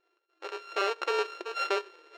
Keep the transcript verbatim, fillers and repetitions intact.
Русалка на суше.